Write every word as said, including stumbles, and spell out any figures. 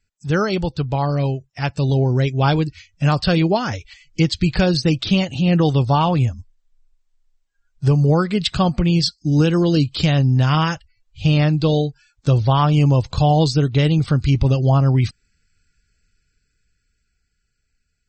they're able to borrow at the lower rate. Why would, and I'll tell you why. It's because they can't handle the volume. The mortgage companies literally cannot handle the volume of calls they're getting from people that want to refinance.